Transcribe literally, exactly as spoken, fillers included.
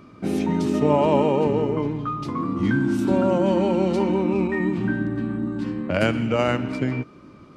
If you fall, you fall, and I'm thinking